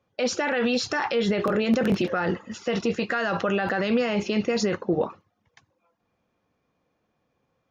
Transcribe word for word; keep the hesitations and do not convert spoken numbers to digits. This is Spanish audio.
Esta revista es de corriente principal, certificada por la Academia de Ciencias de Cuba.